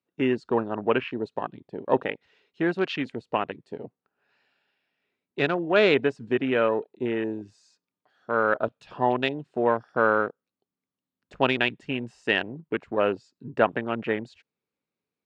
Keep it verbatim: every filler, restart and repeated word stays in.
is going on? What is she responding to? Okay, here's what she's responding to. In a way, this video is her atoning for her twenty nineteen sin, which was dumping on James